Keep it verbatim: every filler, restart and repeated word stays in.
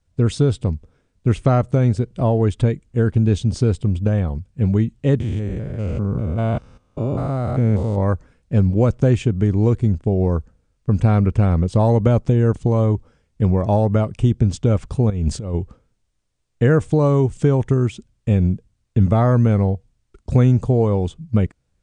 their system. There's five things that always take air-conditioned systems down, and we educate or and what they should be looking for from time to time. It's all about the airflow, and we're all about keeping stuff clean. So airflow, filters, and environmental clean coils make